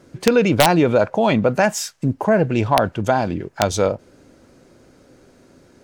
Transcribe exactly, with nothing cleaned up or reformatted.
utility value of that coin, but that's incredibly hard to value as a